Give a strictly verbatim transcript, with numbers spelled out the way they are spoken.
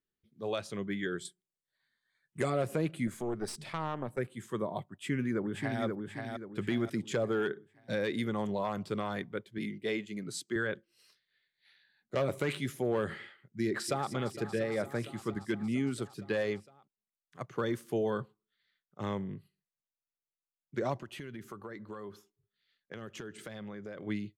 The lesson will be yours. God, I thank you for this time. I thank you for the opportunity that we've had, that we've had to be with each other, uh, even online tonight, but to be engaging in the Spirit. God, I thank you for the excitement of today. I thank you for the good news of today. I pray for um, the opportunity for great growth in our church family, that we